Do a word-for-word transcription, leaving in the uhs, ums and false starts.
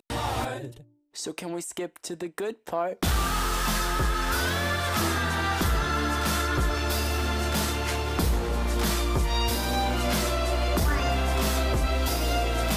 hard. So can we skip to the good part?